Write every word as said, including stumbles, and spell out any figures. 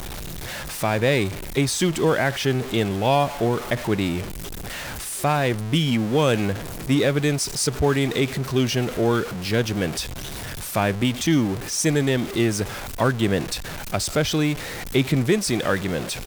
five A, a suit or action in law or equity. five B one, the evidence supporting a conclusion or judgment. five B two, synonym is argument, especially a convincing argument,